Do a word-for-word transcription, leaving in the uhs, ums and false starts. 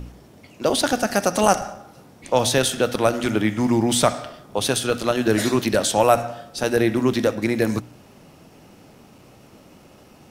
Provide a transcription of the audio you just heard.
Tidak usah kata-kata telat. Oh saya sudah terlanjur dari dulu rusak. Oh saya sudah terlanjur dari dulu tidak sholat. Saya dari dulu tidak begini dan begini.